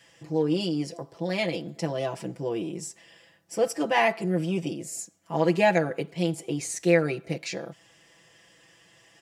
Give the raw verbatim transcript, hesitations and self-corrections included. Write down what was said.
employees or planning to lay off employees. So let's go back and review these. Altogether, it paints a scary picture.